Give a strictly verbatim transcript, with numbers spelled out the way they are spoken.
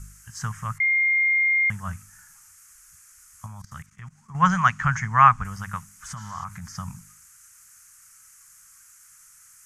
it's so fucking like almost like it, it wasn't like country rock, but it was like a some rock and some